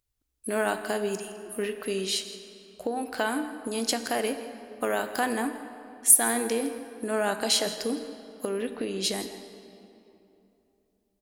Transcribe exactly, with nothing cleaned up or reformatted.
n'orwakabiri rurikwija kwonka nyenkyakare orwakana sande n'orwakashatu orurikwija.